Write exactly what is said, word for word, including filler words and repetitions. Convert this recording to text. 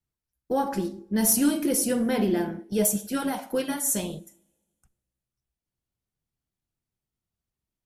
Oakley nació y creció en Maryland y asistió a la escuela St.